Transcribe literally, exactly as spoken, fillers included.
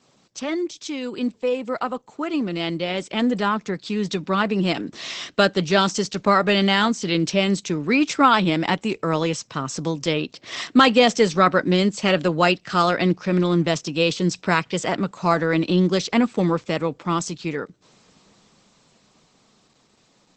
ten to two in favor of acquitting Menendez and the doctor accused of bribing him. But the Justice Department announced it intends to retry him at the earliest possible date. My guest is Robert Mintz, head of the White Collar and Criminal Investigations practice at McCarter and English and a former federal prosecutor.